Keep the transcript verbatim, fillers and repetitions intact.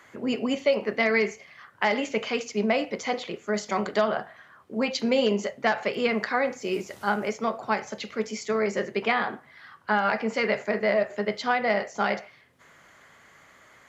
We, we think that there is at least a case to be made potentially for a stronger dollar, which means that for E M currencies, um, it's not quite such a pretty story as it began. Uh, I can say that for the for the China side,